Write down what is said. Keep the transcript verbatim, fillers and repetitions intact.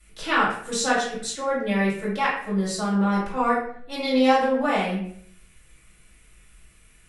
account for such extraordinary forgetfulness on my part in any other way.